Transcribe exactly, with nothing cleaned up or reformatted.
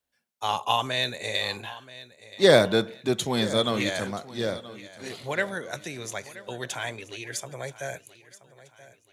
Uh, Amen and Yeah, the the twins. I know what you're yeah, talking about. Yeah. whatever. I think it was like overtime elite or something like that.